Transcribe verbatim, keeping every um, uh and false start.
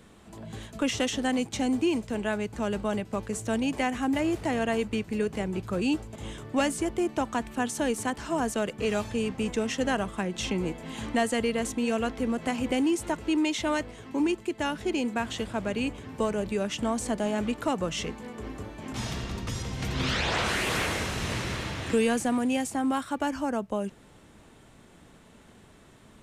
کشته شدن چندین تندرو طالبان پاکستانی در حمله طیاره بی پیلوت امریکایی وضعیت طاقت فرسای صدها هزار عراقی بیجا شده را خواهید شنید. نظری رسمی ایالات متحده نیز تقدیم می شود. امید که تا آخر این بخش خبری با رادیو آشنا صدای امریکا باشید. رویا زمانی هستم و خبرها را با